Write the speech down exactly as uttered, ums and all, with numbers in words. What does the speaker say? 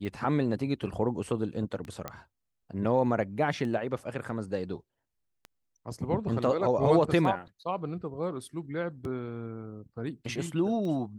يتحمل نتيجه الخروج قصاد الانتر بصراحه، ان هو ما رجعش اللعيبه في اخر خمس دقايق دول. اصل برضه انت خلي بالك هو, هو هو انت طمع. صعب صعب ان انت تغير اسلوب لعب آه، فريق مش كبير. اسلوب،